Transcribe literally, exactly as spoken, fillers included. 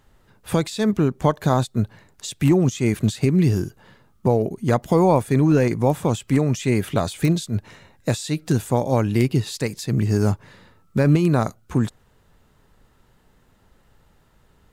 For eksempel podcasten Spionchefens Hemmelighed, hvor jeg prøver at finde ud af, hvorfor spionchef Lars Findsen er sigtet for at lække statshemmeligheder. Hvad mener politiet?